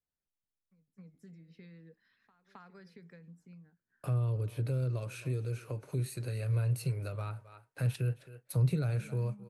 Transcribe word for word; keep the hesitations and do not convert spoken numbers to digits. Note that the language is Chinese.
你自己去发过去跟进啊？呃，我觉得老师有的时候 push 的也蛮紧的吧，但是总体来说，